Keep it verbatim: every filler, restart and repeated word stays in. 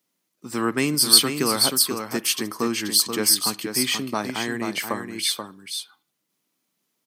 The remains of circular huts with ditched enclosures suggest occupation by Iron Age farmers.